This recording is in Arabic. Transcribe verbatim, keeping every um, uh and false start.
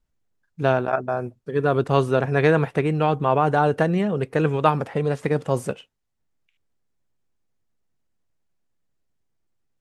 لا لا لا، انت كده بتهزر، احنا كده محتاجين نقعد مع بعض قعده تانية ونتكلم في موضوع احمد حلمي ده، انت كده بتهزر.